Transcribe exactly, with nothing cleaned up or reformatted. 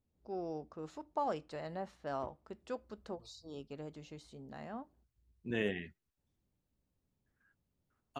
축구 그 풋볼 있죠, 엔에프엘. 그쪽부터 혹시 얘기를 해주실 수 있나요? 네.